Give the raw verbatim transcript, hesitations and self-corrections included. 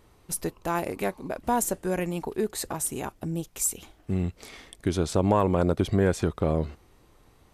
ja päässä pyöri niin kuin yksi asia, miksi? Mm. Kyseessä on maailmanennätysmies, joka on